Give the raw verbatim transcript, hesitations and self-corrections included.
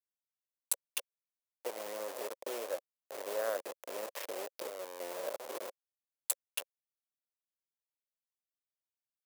Ebinyonyi birikwera biri ahagati y'ekishushani ky'ebinyonyi bya bururu.